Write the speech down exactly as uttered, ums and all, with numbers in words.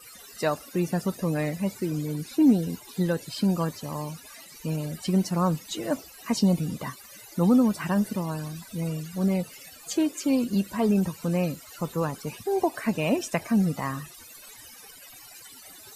직접 의사소통을 할 수 있는 힘이 길러지신 거죠. 예, 지금처럼 쭉 하시면 됩니다. 너무너무 자랑스러워요. 네, 오늘 칠칠이팔 님 덕분에 저도 아주 행복하게 시작합니다.